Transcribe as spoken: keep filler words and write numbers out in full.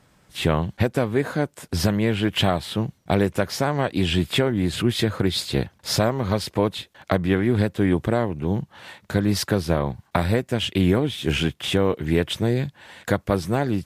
Що, это выход за межи часу, але так само і життя в Ісусі Христі. Сам Господь об'явив гэтую правду, коли сказав, а гэта ж і ёсць життя вічне, каб познали